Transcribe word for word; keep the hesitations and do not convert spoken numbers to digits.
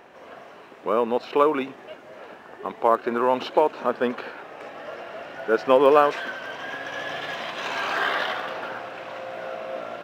Well, not slowly. I'm parked in the wrong spot, I think. That's not allowed.